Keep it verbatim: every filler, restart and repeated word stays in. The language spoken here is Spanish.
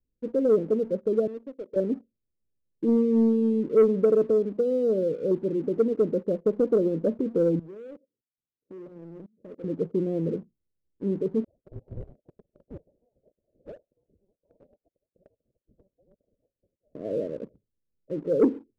que le ven como que esto ya no se pone. Y el, de repente el perrito como que empezó a hacerse preguntas tipo de yo, fulano, o sea, como que su nombre. Y entonces, a ver, ok.